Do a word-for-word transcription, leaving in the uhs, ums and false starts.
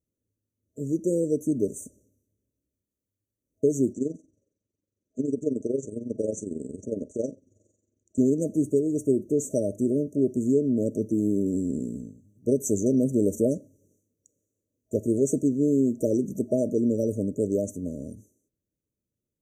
Δείτε The Tudors. Παίζει εκεί. Είναι και πιο μικρός, δεν είναι περάσει χρόνο πια. Και είναι από τις περίεργες περιπτώσεις χαρακτήρων που επιβιώνουν από την πρώτη σεζόν μέχρι την τελευταία. Και ακριβώς επειδή καλύπτεται πάρα πολύ μεγάλο χρονικό διάστημα